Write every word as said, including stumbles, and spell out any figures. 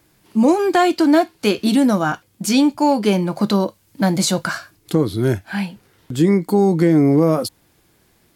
問題となっているのは人口減のことなんでしょうか。そうですね、はい、人口減は